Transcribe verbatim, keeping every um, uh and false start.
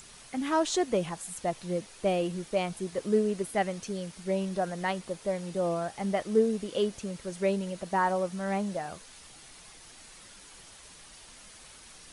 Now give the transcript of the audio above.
And how should they have suspected it, they who fancied that Louis the Seventeenth reigned on the ninth of Thermidor, and that Louis the Eighteenth was reigning at the battle of Marengo?